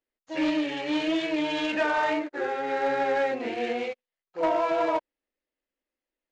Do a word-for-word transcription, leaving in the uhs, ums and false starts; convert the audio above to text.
sieh dein König kommen.